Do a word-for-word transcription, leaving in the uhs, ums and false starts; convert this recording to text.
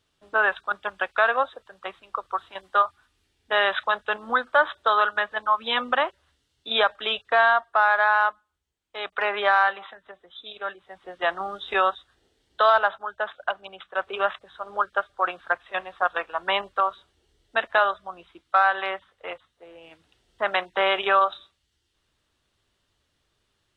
de descuento en recargos, setenta y cinco por ciento de descuento en multas todo el mes de noviembre y aplica para eh, previa licencias de giro, licencias de anuncios, todas las multas administrativas que son multas por infracciones a reglamentos, mercados municipales, este, cementerios,